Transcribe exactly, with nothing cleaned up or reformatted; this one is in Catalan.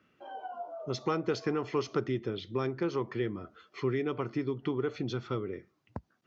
Les plantes tenen flors petites, blanques o crema, florint a partir d'octubre fins a febrer.